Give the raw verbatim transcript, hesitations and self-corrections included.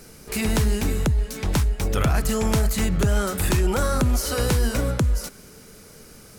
Тратил на тебя финансы.